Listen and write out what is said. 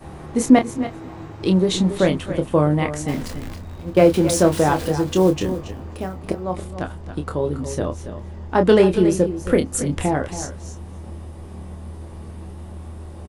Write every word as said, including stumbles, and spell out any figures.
This man English and French with a foreign accent, and gave himself out as a Georgian, Count Galofta, he called himself. I believe he was a prince in Paris.